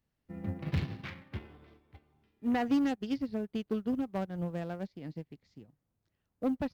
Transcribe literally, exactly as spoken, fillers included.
Medina Bis és el títol d'una bona novel·la de ciència-ficció. Un